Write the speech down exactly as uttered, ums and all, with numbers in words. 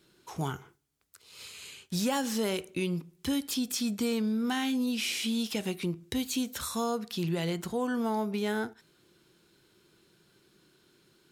coin. Il y avait une petite idée magnifique avec une petite robe qui lui allait drôlement bien.